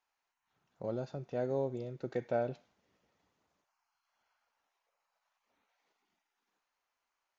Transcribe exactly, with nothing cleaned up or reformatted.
Hola Santiago, bien, ¿tú qué tal?